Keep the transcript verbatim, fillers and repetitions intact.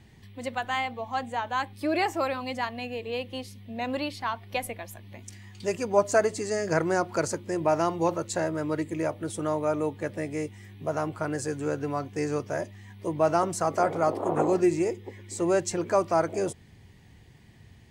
मुझे पता है बहुत ज़्यादा क्यूरियस हो रहे होंगे जानने के लिए कि मेमोरी शार्प कैसे कर सकते हैं। देखिए बहुत सारी चीज़ें घर में आप कर सकते हैं। बादाम बहुत अच्छा है मेमोरी के लिए। आपने सुना होगा लोग कहते हैं कि बादाम खाने से जो है दिमाग तेज़ होता है। तो बादाम सात आठ रात को भिगो दीजिए, सुबह छिलका उतार के